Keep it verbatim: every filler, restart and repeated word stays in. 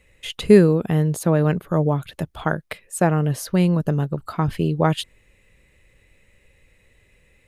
too, and so I went for a walk to the park, sat on a swing with a mug of coffee, watched